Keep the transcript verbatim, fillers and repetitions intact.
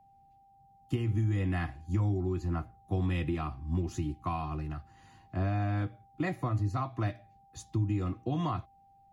kevyenä, jouluisena komedia-musikaalina. Öö, leffa on siis Apple Studion oma